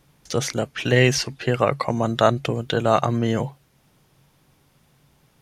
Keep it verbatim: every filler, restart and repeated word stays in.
Estas la plej supera komandanto de la armeo.